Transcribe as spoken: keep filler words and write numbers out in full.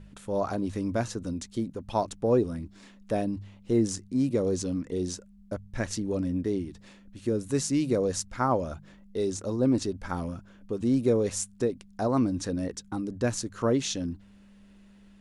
for anything better than to keep the pot boiling, then his egoism is a petty one indeed, because this egoist power is a limited power, but the egoistic element in it and the desecration